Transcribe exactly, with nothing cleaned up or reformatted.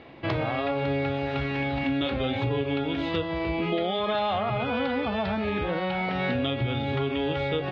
नग झुरूस मोरा नग झुरूस